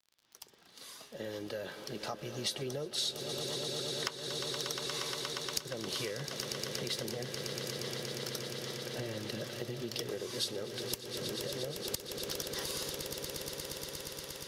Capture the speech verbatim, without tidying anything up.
And uh, I copy these three notes, put them here, paste them here, and uh, I think we get rid of this note. This note.